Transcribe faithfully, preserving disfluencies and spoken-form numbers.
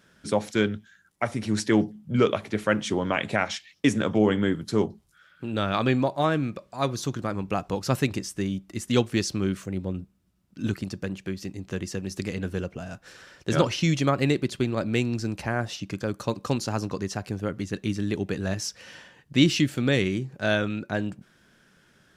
often, I think he'll still look like a differential, and Matty Cash isn't a boring move at all. No, I mean, I'm. I was talking about him on Black Box. I think it's the it's the obvious move for anyone looking to bench boost in, in thirty-seven is to get in a Villa player. There's yeah. not a huge amount in it between like Mings and Cash. You could go. Con- Konsa hasn't got the attacking threat, but he's a, he's a little bit less. The issue for me, um, and